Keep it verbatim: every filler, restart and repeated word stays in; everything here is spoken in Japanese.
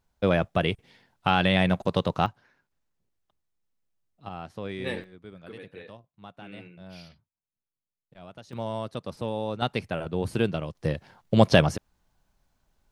はやっぱり、あ、恋愛のこととか、あ、そういね、う部分が出てくると、またね、うん、うん、いや、私もちょっとそうなってきたらどうするんだろうって思っちゃいますよ。